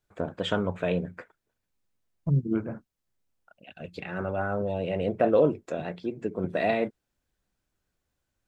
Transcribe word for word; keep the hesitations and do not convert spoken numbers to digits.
تشنج في عينك. الحمد لله. يعني انا بقى يعني انت اللي قلت اكيد كنت قاعد